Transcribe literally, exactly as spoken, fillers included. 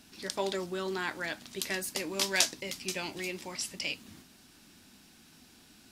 your folder will not rip, because it will rip if you don't reinforce the tape.